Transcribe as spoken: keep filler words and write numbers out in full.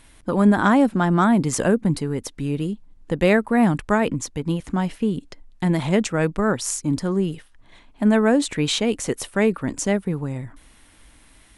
But when the eye of my mind is open to its beauty, the bare ground brightens beneath my feet, and the hedgerow bursts into leaf, and the rose tree shakes its fragrance everywhere.